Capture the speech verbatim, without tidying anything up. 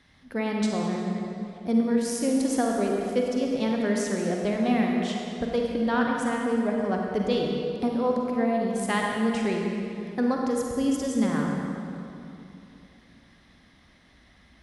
grandchildren, and were soon to celebrate the fiftieth anniversary of their marriage, but they could not exactly recollect the date, and old Granny sat in the tree and looked as pleased as now.